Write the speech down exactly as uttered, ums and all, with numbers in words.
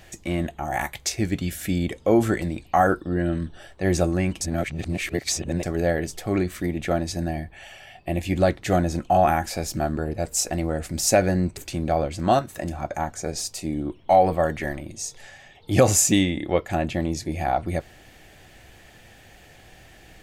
in our activity feed over in the art room. There's a link over there. It is totally free to join us in there. And if you'd like to join as an all-access member, that's anywhere from seven to fifteen dollars a month, and you'll have access to all of our journeys. You'll see what kind of journeys we have. We have